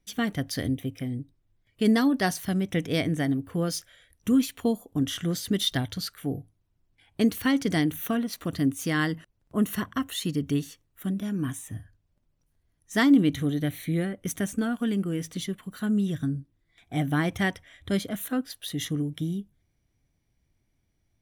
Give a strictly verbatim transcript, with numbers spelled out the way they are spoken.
sich weiterzuentwickeln. Genau das vermittelt er in seinem Kurs Durchbruch und Schluss mit Status Quo. Entfalte dein volles Potenzial und verabschiede dich von der Masse. Seine Methode dafür ist das neurolinguistische Programmieren, erweitert durch Erfolgspsychologie